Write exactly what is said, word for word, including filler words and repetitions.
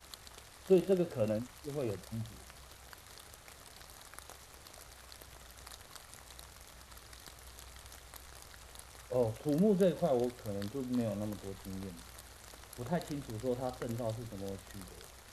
所以这个可能就会有冲突。哦，土木这一块我可能就没有那么多经验，不太清楚说它证照是怎么取得。